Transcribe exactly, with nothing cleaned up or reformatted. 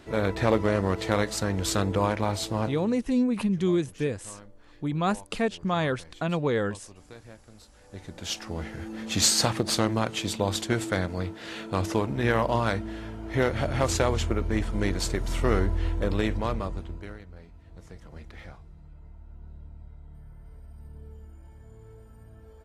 a telegram or a telex saying your son died last night. The only thing we can do is this. We must catch Myers unawares. If that happens, it could destroy her. She's suffered so much, she's lost her family. And I thought, here I, here, how selfish would it be for me to step through and leave my mother to bury me and think I went to hell?